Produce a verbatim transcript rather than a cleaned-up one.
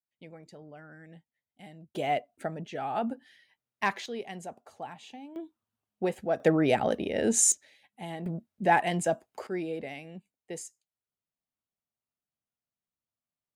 you're going to learn and get from a job actually ends up clashing with what the reality is. And that ends up creating this